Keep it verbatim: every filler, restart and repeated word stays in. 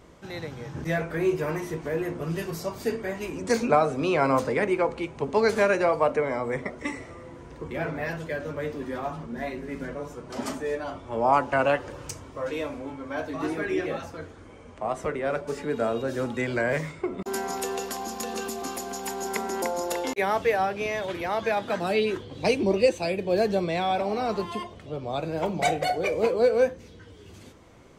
ले लेंगे यार। कहीं जाने से पहले बंदे को सबसे पहले इधर लाजमी आना होता है यार। ये आपकी पप्पो का घर है जो आप आते हो यहाँ पे। यार मैं तो कहता हूँ भाई तू जा, मैं इधर ही बैठा हूँ से ना, हवा डायरेक्ट बढ़िया मुंह पे। मैं तो इधर पासवर्ड यार कुछ भी डाल दो जो दिल है। यहाँ पे आ गए हैं और यहाँ पे आपका भाई भाई मुर्गे साइड पे हो जा, जब मैं आ रहा हूँ ना तो चुप मारने मारे। ओए ओए ओए